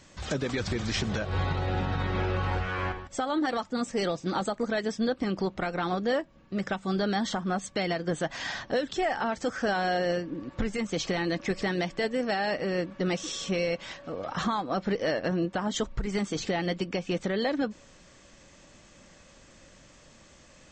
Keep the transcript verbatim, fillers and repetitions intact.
ədəbiyyat verilişində. Salam, hər vaxtınız xeyir olsun. Azadlıq Radiosunda Pen Klub proqramıdır. Mikrofonda mən Şahnaz Bəylər qızı. Ölkə artıq ə, prezident seçkilərində köklənməkdədir və ə, demək ə, ham, ə, daha çox prezident seçkilərində diqqət yetirirlər və